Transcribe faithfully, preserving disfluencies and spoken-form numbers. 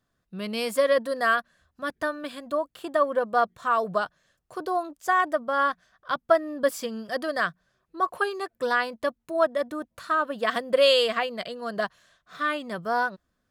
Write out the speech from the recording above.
manager ꯑꯗꯨꯅ ꯃꯇꯝ ꯍꯦꯟꯗꯣꯛꯈꯤꯗꯧꯔꯕ ꯐꯥꯎꯕ ꯈꯨꯗꯣꯡꯆꯥꯗꯕ ꯑꯄꯟꯕꯁꯤꯡ ꯑꯗꯨꯅ ꯃꯈꯣꯏꯅ ꯀ꯭ꯂꯥꯌꯦꯟꯠꯇ ꯄꯣꯠ ꯑꯗꯨ ꯊꯥꯕ ꯌꯥꯍꯟꯗ꯭ꯔꯦ ꯍꯥꯏꯅ ꯑꯩꯉꯣꯟꯗ ꯍꯥꯏꯅꯕ